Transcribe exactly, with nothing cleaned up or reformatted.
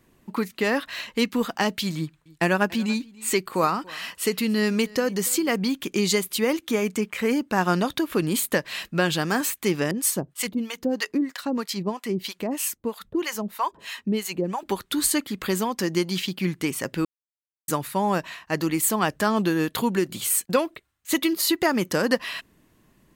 Coup de cœur est pour Apili. Alors Apili, c'est quoi ? C'est une méthode syllabique et gestuelle qui a été créée par un orthophoniste, Benjamin Stevens. C'est une méthode ultra motivante et efficace pour tous les enfants, mais également pour tous ceux qui présentent des difficultés. Ça peut être les enfants, adolescents atteints de troubles dys. Donc, c'est une super méthode.